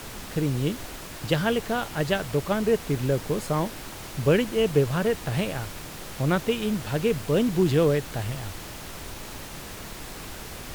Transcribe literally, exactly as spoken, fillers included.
ᱟᱹᱠᱷᱨᱤᱧᱤᱡ ᱡᱟᱦᱟᱸ ᱞᱮᱠᱟ ᱟᱡᱟᱜ ᱫᱳᱠᱟᱱ ᱨᱮ ᱛᱤᱨᱞᱟᱹ ᱠᱚ ᱥᱟᱶ ᱵᱟᱹᱲᱤᱡ ᱮ ᱵᱮᱣᱦᱟᱨᱮᱫ ᱛᱟᱦᱮᱸᱜᱼᱟ ᱚᱱᱟᱛᱮ ᱤᱧ ᱵᱷᱟᱜᱮ ᱵᱟᱹᱧ ᱵᱩᱡᱷᱟᱹᱣ ᱮᱫ ᱛᱟᱦᱮᱸᱜᱼᱟ ᱾